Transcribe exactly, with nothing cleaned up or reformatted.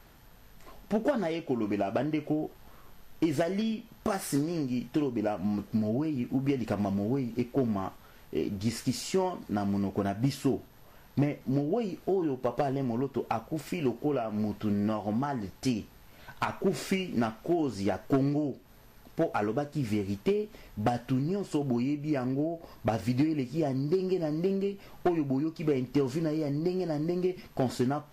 Pourquoi na ye kolobela bandeko ezali passe mingi tolobela mowei ou bien likama mowei ekoma eh, discussion na monoko na biso. Mais mowei oyo papa Alain Moloto akufi lokola mutu normal te. Akufi na cause ya Congo. Po alobaki vérité batu nyonso boyebi yango ba video eleki ya ndenge na ndenge oyo boyoki ba interview na ye ya ndenge na ndenge concernant